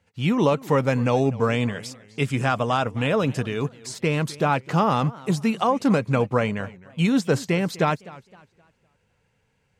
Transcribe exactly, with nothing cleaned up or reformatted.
You look for the no-brainers. If you have a lot of mailing to do, Stamps dot com is the ultimate no-brainer. Use the Stamps dot com